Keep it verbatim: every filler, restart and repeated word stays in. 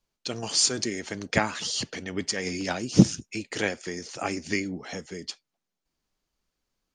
Dangosed ef yn gall pe newidiai ei iaith, ei grefydd a'i Dduw hefyd.